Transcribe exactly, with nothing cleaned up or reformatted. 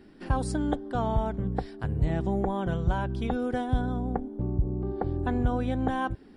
House in the garden, I never wanna lock you down. I know you're not